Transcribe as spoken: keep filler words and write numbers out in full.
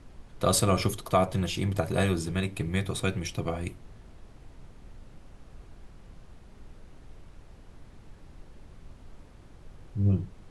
انت اصلا لو شفت قطاعات الناشئين بتاعت الاهلي والزمالك كميه وسايط مش طبيعيه. مم.